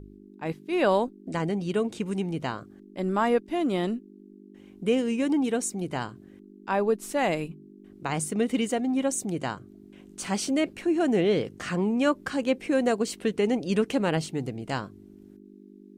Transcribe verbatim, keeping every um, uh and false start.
I feel 나는 이런 기분입니다. In my opinion 내 의견은 이렇습니다. I would say 말씀을 드리자면 이렇습니다. 자신의 표현을 강력하게 표현하고 싶을 때는 이렇게 말하시면 됩니다.